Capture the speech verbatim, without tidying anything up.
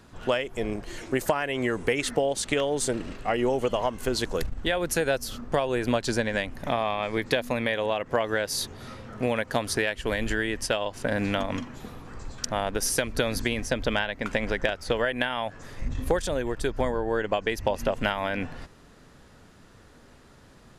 Play in refining your baseball skills, and are you over the hump physically? Yeah, I would say that's probably as much as anything. Uh, we've definitely made a lot of progress when it comes to the actual injury itself and um, uh, the symptoms being symptomatic and things like that. So right now, fortunately, we're to the point where we're worried about baseball stuff now. And